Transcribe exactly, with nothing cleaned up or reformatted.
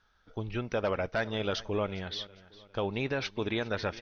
conjunta de Bretanya i les colònies, que unides podrien desafiar